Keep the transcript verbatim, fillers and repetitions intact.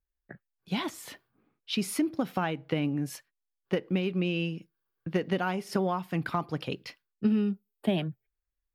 Yes. She simplified things that made me, that, that I so often complicate. Mm-hmm. Same.